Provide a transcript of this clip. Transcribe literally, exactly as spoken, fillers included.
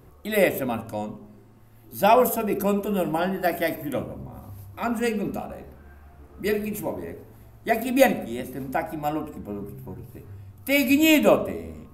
Ile jeszcze masz kont? Załóż sobie konto normalnie, tak jak filozof ma. Andrzej Gontarek. Wielki człowiek. Jaki wielki? Jestem taki malutki po twórcy. Ty gnido ty!